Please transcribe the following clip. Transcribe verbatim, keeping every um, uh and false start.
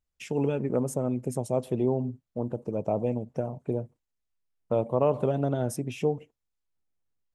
الشغل بقى بيبقى مثلا تسع ساعات في اليوم، وانت بتبقى تعبان وبتاع كده. فقررت بقى ان انا اسيب الشغل